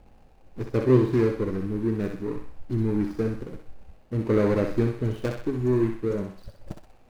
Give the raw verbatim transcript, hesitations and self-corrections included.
Está producida por The Movie Network y Movie Central, en colaboración con Shaftesbury Films.